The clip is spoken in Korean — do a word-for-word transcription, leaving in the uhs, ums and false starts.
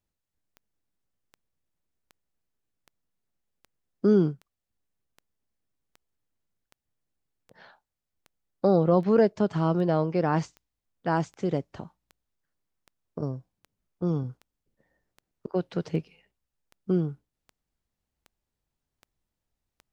응. 어, 러브레터 다음에 나온 게 라스, 라스트 레터. 어, 응. 그것도 되게, 응.